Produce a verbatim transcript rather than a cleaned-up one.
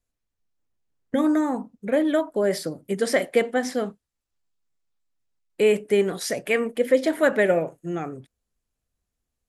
No, no, re loco eso. Entonces, ¿qué pasó? Este, no sé qué, qué fecha fue, pero no.